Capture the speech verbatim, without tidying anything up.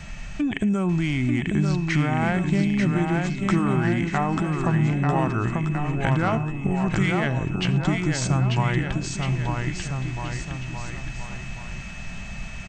In the lead in is the dragging lead, a bit of Guri out from the water and up over the edge into the sunlight. sunlight, sunlight, sunlight.